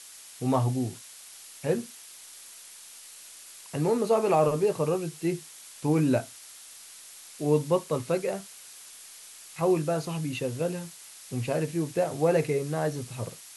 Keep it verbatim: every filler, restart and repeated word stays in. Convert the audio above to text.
ومهجور. حلو. المهم صاحب العربية قررت ايه، تقول لا وتبطل فجأة. حاول بقى صاحبي يشغلها ومش عارف ايه وبتاع، ولا كأنها عايزة تتحرك.